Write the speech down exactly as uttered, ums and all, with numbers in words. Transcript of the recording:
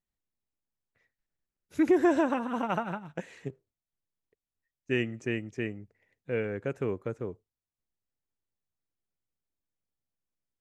จริงจริงจริงเออก็ถูกก็ถูก